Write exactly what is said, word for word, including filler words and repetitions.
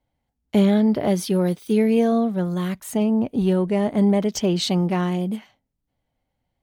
and as your ethereal, relaxing yoga and meditation guide.